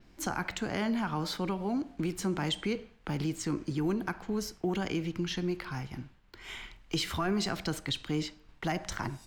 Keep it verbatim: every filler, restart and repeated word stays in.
zur aktuellen Herausforderung, wie zum Beispiel bei Lithium-Ionen-Akkus oder ewigen Chemikalien. Ich freue mich auf das Gespräch. Bleibt dran!